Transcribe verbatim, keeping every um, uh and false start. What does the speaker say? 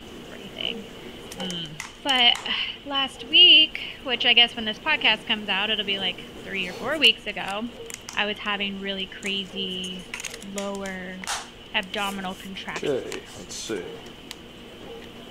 or anything. Mm. But last week, which I guess when this podcast comes out, it'll be like three or four weeks ago, I was having really crazy lower abdominal contractions. Okay, let's see.